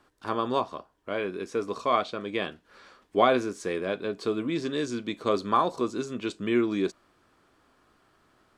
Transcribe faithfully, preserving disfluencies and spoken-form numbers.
Hamamlacha, right? It, it says L'cha Hashem again. Why does it say that? And so the reason is is because Malchus isn't just merely a